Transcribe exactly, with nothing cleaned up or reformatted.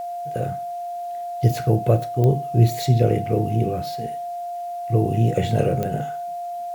Dětskou Patku vystřídaly dlouhé vlasy, dlouhý až na ramena.